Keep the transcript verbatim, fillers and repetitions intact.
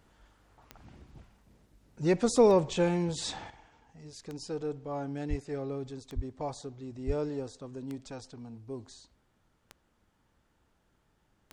The Epistle of James is considered by many theologians to be possibly the earliest of the New Testament books.